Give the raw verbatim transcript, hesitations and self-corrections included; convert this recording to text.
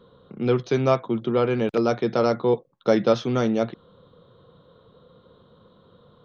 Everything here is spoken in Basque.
neurtzen da kulturaren eraldaketarako gaitasuna Iñaki?